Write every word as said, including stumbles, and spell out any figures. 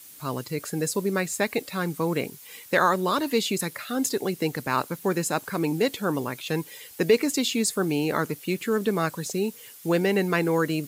politics, and this will be my second time voting. There are a lot of issues I constantly think about before this upcoming midterm election. The biggest issues for me are the future of democracy, women and minority